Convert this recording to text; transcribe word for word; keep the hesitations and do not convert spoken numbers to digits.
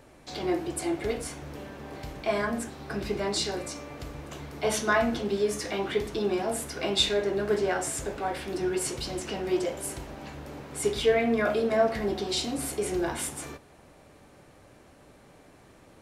cannot be tampered, and confidentiality, as mine can be used to encrypt emails to ensure that nobody else apart from the recipient can read it. Securing your email communications is a must.